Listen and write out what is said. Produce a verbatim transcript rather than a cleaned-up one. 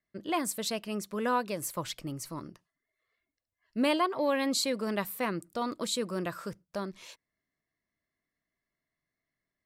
Länsförsäkringsbolagens forskningsfond. Mellan åren tjugohundrafemton och tjugohundrasjutton